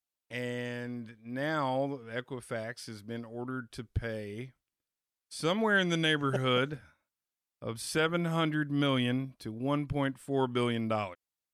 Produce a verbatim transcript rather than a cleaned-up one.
And now Equifax has been ordered to pay somewhere in the neighborhood of seven hundred million dollars to one point four billion dollars.